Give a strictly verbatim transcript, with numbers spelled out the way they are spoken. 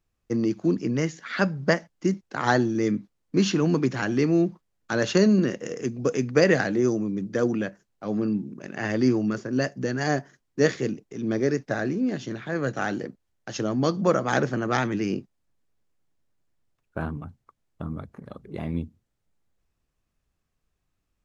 ان يكون الناس حابه تتعلم، مش اللي هم بيتعلموا علشان إجب- اجباري عليهم من الدوله او من من اهاليهم مثلا. لا، ده انا داخل المجال التعليمي عشان حابب اتعلم، عشان لما اكبر ابقى عارف انا بعمل ايه. فاهمك فاهمك يعني